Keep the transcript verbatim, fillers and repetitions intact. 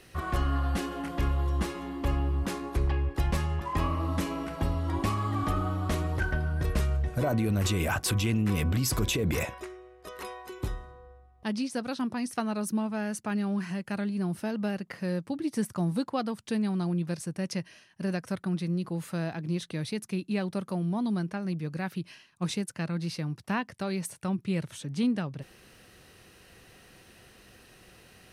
Radio Nadzieja, codziennie blisko Ciebie. A dziś zapraszam Państwa na rozmowę z panią Karoliną Felberg, publicystką, wykładowczynią na Uniwersytecie, redaktorką dzienników Agnieszki Osieckiej i autorką monumentalnej biografii Osiecka rodzi się ptak. To jest tom pierwszy. Dzień dobry.